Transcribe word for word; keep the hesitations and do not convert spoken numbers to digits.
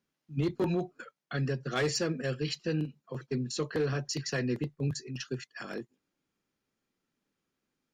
Nepomuk an der Dreisam errichten, auf dem Sockel hat sich seine Widmungsinschrift erhalten.